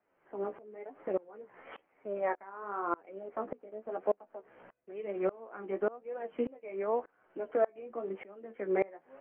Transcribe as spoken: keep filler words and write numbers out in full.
Son enfermeras, pero bueno, eh, acá ella está, si quiere se la puedo pasar. Mire, yo ante todo quiero decirle que yo no estoy aquí en condición de enfermera.